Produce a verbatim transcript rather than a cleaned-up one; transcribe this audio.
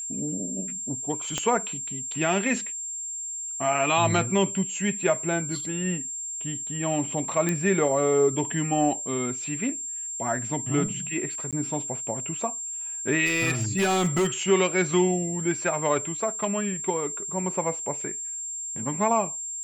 ou, ou quoi que ce soit qui, qui, qui a un risque. Euh, Là, Mhm. maintenant, tout de suite, il y a plein de pays qui, qui ont centralisé leurs euh, documents euh, civils. Par exemple, tout ce qui est extrait de naissance, passeport et tout ça. Et Mhm. s'il y a un bug sur le réseau ou les serveurs et tout ça, comment, il- co- comment ça va se passer? Et donc voilà.